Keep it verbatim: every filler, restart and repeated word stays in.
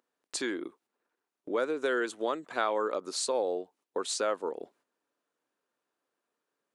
two. Whether there is one power of the soul or several.